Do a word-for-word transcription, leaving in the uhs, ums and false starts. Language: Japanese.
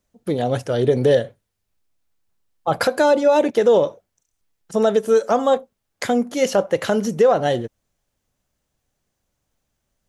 トップにあの人はいるんで、まあ、関わりはあるけど、そんな別、あんま関係者って感じではないです。